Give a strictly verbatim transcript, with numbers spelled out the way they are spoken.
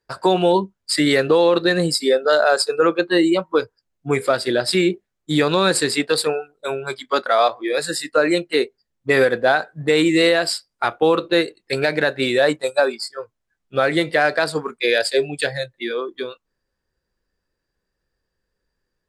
estás cómodo siguiendo órdenes y siguiendo haciendo lo que te digan, pues muy fácil así. Y yo no necesito ser un, un equipo de trabajo, yo necesito a alguien que de verdad dé ideas, aporte, tenga creatividad y tenga visión. No alguien que haga caso porque así hay mucha gente. Yo, yo